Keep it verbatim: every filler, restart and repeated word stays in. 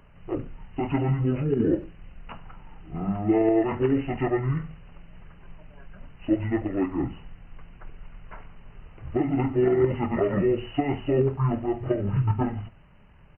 Tachevani, bonjour. La réponse, Tachevani, cent dix-neuf quatre-vingt-quinze. Bonne réponse, effectivement, cinq cents roupies offertes par Windows.